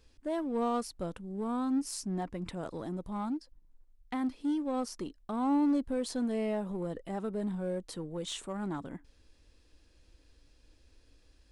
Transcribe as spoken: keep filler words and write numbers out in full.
There was but one snapping turtle in the pond, and he was the only person there who had ever been heard to wish for another.